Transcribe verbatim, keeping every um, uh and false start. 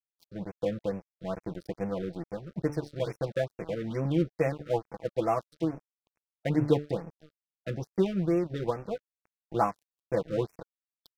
with the ten tenth mark with the second वाले जीते, this is very fantastic. I mean, you need ten of, of the last two, and you get ten. And the same way they won the last set also.